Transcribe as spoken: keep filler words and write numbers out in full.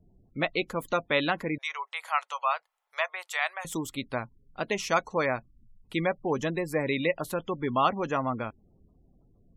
ਮੈਂ ਇੱਕ ਹਫ਼ਤਾ ਪਹਿਲਾਂ ਖਰੀਦੀ ਰੋਟੀ ਖਾਣ ਤੋਂ ਬਾਅਦ ਮੈਂ ਬੇਚੈਨ ਮਹਿਸੂਸ ਕੀਤਾ ਅਤੇ ਸ਼ੱਕ ਹੋਇਆ ਕਿ ਮੈਂ ਭੋਜਨ ਦੇ ਜ਼ਹਿਰੀਲੇ ਅਸਰ ਤੋਂ ਬਿਮਾਰ ਹੋ ਜਾਵਾਂਗਾ।